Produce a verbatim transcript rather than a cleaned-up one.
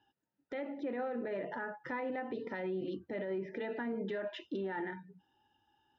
Ted quiere volver a Kyla Piccadilly, pero discrepan George y Anna.